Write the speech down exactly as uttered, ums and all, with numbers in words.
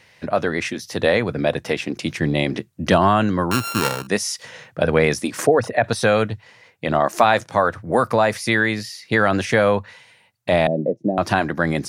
and other issues today with a meditation teacher named Dawn Marucchio. This, by the way, is the fourth episode in our five-part work-life series here on the show. And it's now time to bring in